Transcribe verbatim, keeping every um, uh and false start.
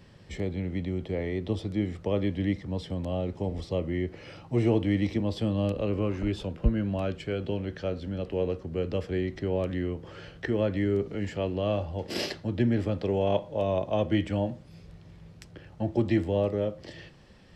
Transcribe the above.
مشاهدين الفيديو تاعي. Dans cette vidéo, je parlais de l'équipe nationale. Comme vous savez, aujourd'hui, l'équipe nationale elle va jouer son premier match dans le cadre du éliminatoire de la Coupe d'Afrique qui aura lieu, qui aura lieu, Inch'Allah, en deux mille vingt-trois à Abidjan, en Côte d'Ivoire.